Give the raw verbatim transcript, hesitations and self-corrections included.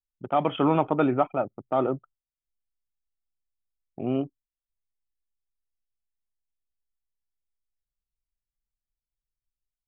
بتاع برشلونه فضل يزحلق في بتاع الانتر. مم.